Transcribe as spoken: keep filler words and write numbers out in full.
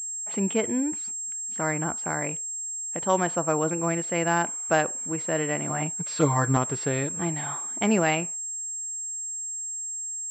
and kittens. Sorry, not sorry. I told myself I wasn't going to say that, but we said it anyway. It's so hard not to say it. I know. Anyway,